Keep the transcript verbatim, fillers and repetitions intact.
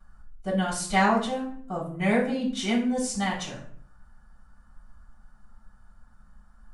The nostalgia of nervy Jim the Snatcher.